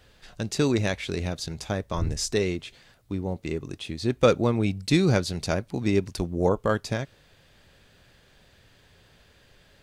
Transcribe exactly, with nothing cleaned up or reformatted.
Until we actually have some type on the stage, we won't be able to choose it. But when we do have some type, we'll be able to warp our text.